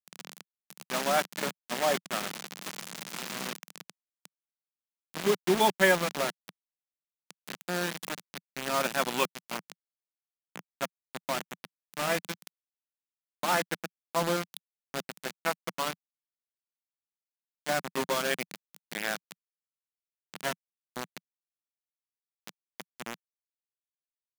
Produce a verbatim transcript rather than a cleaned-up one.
They'll last you a lifetime. We, we will pay a little less. You ought to have a look at them. Sizes, five different colors, that they customize. You have to do about anything you have. You have to